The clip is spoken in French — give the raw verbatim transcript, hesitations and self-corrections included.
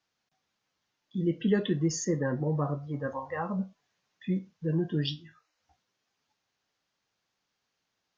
Il est pilote d'essai d'un bombardier d'avant-garde puis d'un autogire.